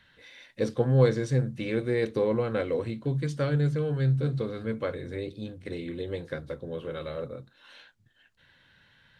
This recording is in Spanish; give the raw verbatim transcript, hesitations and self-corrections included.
Es como ese sentir de todo lo analógico que estaba en ese momento, entonces me parece increíble y me encanta cómo suena, la verdad.